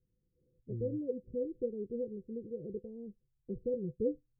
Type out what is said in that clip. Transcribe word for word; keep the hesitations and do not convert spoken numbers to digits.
Og den her i tale sætter i det her med familie, er det bare at selv med det.